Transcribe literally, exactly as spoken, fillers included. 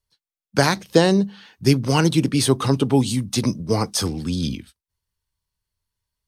Back then, they wanted you to be so comfortable you didn't want to leave.